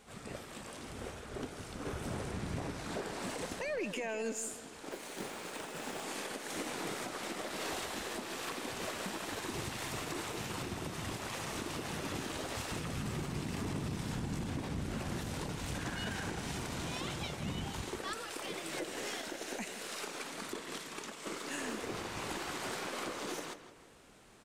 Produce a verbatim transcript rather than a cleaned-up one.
There he goes.